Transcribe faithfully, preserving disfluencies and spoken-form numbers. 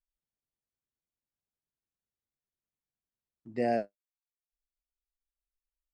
ده